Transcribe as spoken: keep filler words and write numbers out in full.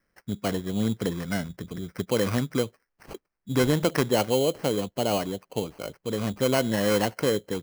Me parece muy impresionante, porque es que, por ejemplo, yo siento que ya robots había para varias cosas. Por ejemplo, las neveras que detectan